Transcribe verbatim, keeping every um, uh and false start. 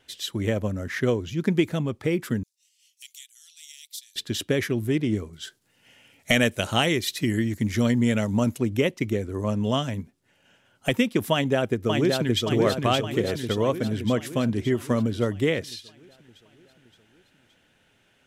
we have on our shows. You can become a patron and get early access to special videos. And at the highest tier, you can join me in our monthly get-together online. I think you'll find out that the find listeners to our podcast are often as much fun to hear from as our guests.